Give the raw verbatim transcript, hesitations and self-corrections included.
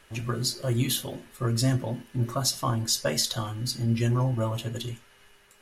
Algebras are useful, for example, in classifying spacetimes in general relativity.